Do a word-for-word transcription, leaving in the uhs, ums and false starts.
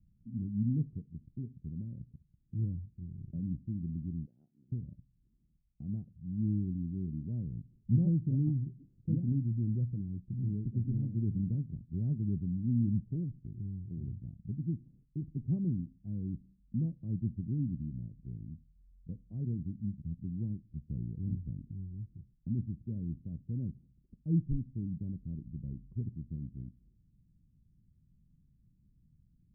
you know, you look at the splits in America, yeah, yeah. and you see them beginning to happen here, and that's really, really worrying. Social media, social yeah. media is being weaponized to create because the algorithm does that. The algorithm reinforces yeah. all of that. But because it's becoming a, not I disagree with you, Mike Green, but I don't think you should have the right to say what yeah. you think. Mm-hmm. And this is scary stuff. So no, open, free, democratic debate, critical thinking.